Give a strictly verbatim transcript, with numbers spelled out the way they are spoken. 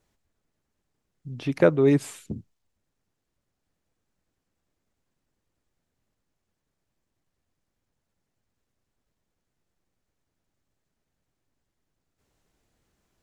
Dica dois.